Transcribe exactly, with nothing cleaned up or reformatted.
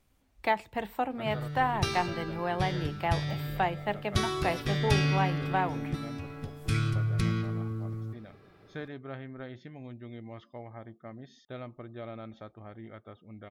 Gall perfformiad da ganddyn nhw eleni gael effaith ar gefnogaeth y ddwy blaid fawr. Said Ibrahim Raisi mengunjungi Moskow hari Kamis dalam perjalanan satu hari atas undang